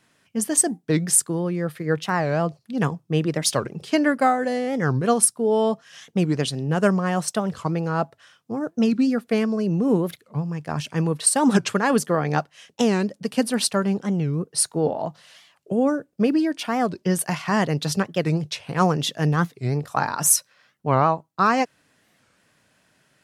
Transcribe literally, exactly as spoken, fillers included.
Is this a big school year for your child? You know, maybe they're starting kindergarten or middle school. Maybe there's another milestone coming up. Or maybe your family moved. Oh my gosh, I moved so much when I was growing up. And the kids are starting a new school. Or maybe your child is ahead and just not getting challenged enough in class. Well, I...